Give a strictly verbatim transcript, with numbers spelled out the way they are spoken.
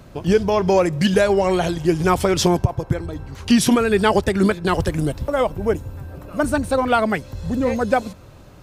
yéen bool bool yi billaay wax la liggéeyal dinaa fayal sama papa Père Mbaye Diouf kii su ma la ne dinaa ko teg lu métti dinaa ko teg lu métti. da ngay wax du bëri vingt-cinq secondes laa ko may bu ñëw ma jàpp